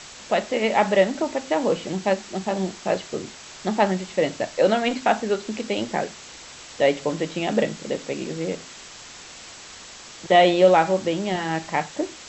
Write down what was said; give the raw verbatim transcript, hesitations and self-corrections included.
Pode ser a branca ou pode ser a roxa. Não faz, não faz, não faz, tipo, não faz muita diferença. Eu normalmente faço risoto com o que tem em casa. Daí, tipo, ontem eu tinha a branca, daí eu peguei e usei. Daí eu lavo bem a casca.